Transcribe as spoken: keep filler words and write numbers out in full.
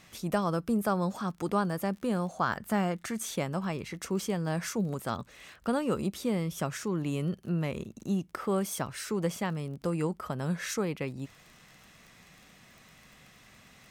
提到的殡葬文化不断的在变化，在之前的话也是出现了树木葬，可能有一片小树林，每一棵小树的下面都有可能睡着一